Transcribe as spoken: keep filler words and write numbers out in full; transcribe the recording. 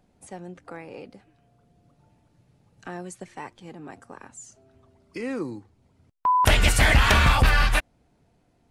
Seventh grade. I was the fat kid in my class. Ew. Take your shirt off!